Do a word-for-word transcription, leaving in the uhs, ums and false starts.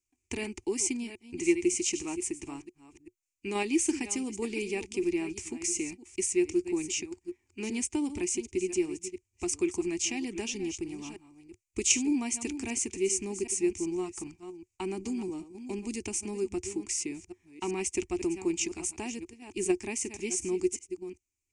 Тренд осени две тысячи двадцать два. Но Алиса хотела более яркий вариант фуксия и светлый кончик, но не стала просить переделать, поскольку вначале даже не поняла, почему мастер красит весь ноготь светлым лаком. Она думала, он будет основой под фуксию, а мастер потом кончик оставит и закрасит весь ноготь.